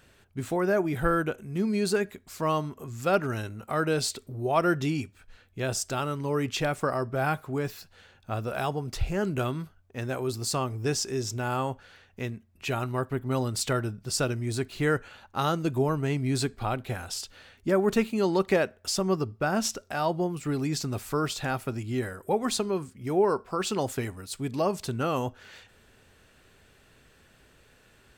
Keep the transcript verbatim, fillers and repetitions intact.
Before that, we heard new music from veteran artist Waterdeep. Yes, Don and Lori Chaffer are back with uh, the album Tandem, and that was the song This Is Now. And John Mark McMillan started the set of music here on the Gourmet Music Podcast. Yeah, we're taking a look at some of the best albums released in the first half of the year. What were some of your personal favorites? We'd love to know.